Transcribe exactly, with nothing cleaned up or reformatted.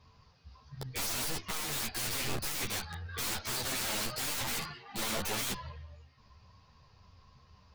Está situado en la calle Lobelia, en la parte de la montaña de Valladolid.